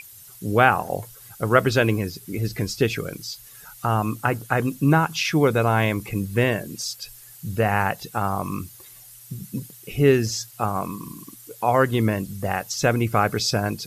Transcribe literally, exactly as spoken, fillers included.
well, uh, representing his his constituents, um, I, I'm not sure that I am convinced that um, his um, argument that seventy-five percent